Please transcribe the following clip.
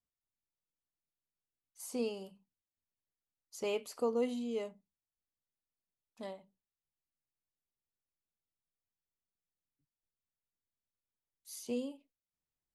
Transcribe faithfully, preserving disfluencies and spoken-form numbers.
Sim, sei psicologia. É, sim.